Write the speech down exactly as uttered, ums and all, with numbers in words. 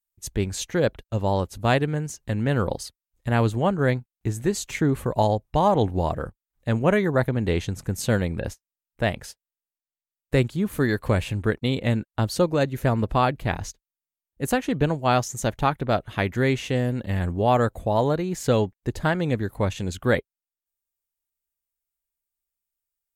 It's being stripped of all its vitamins and minerals. And I was wondering, is this true for all bottled water? And what are your recommendations concerning this? Thanks. Thank you for your question, Brittany, and I'm so glad you found the podcast. It's actually been a while since I've talked about hydration and water quality, so the timing of your question is great.